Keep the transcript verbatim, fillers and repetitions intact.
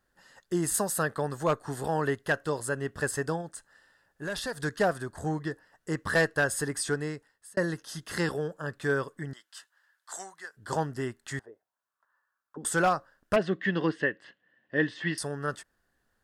et cent cinquante voix couvrant les quatorze années précédentes, la chef de cave de Krug est prête à sélectionner celles qui créeront un cœur unique. Krug Grande Cuvée. Pour cela, pas aucune recette. Elle suit son intuition.